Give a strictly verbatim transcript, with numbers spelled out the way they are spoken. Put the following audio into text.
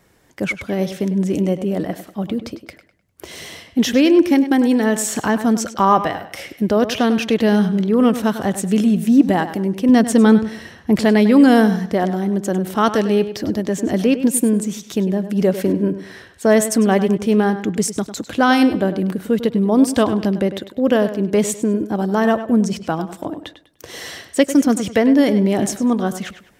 Gespräch finden Sie in der D L F Audiothek. In Schweden kennt man ihn als Alfons Åberg. In Deutschland steht er millionenfach als Willi Wiberg in den Kinderzimmern. Ein kleiner Junge, der allein mit seinem Vater lebt und in dessen Erlebnissen sich Kinder wiederfinden. Sei es zum leidigen Thema »Du bist noch zu klein« oder dem gefürchteten Monster unterm Bett oder dem besten, aber leider unsichtbaren Freund. sechsundzwanzig Bände in mehr als fünfunddreißig